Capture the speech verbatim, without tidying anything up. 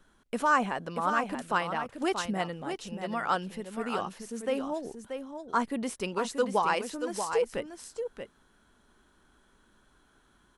If I had them on, I could find out which men in my kingdom are unfit for the offices they hold. I could distinguish the wise from the stupid.